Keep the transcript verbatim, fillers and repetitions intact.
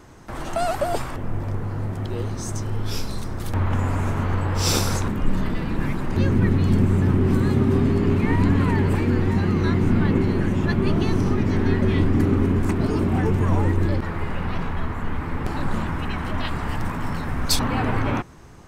Bestie.